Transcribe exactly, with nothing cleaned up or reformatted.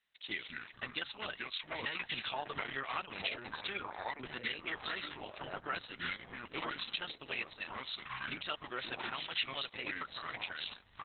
Q. And guess what? Guess what? Now you can call them on your auto insurance too, with the Name Your Price tool from Progressive. It works just the way it sounds. You tell Progressive how much you want to pay for car insurance.